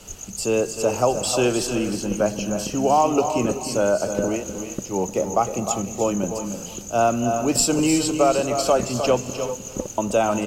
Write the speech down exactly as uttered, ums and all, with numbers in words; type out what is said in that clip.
to, to help service leavers and veterans who are looking at uh, a career or getting back into employment, um, with some news about an exciting job on down in